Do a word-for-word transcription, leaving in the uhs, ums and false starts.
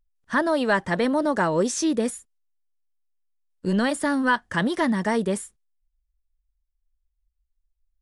ハノイは食べ物がおいしいです。宇野江さんは髪が長いです。